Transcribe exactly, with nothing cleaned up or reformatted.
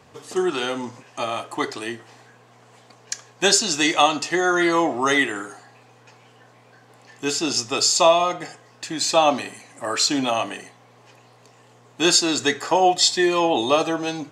Through them uh, quickly. This is the Ontario Raider. This is the Sog Tsunami or Tsunami. This is the Cold Steel Leatherman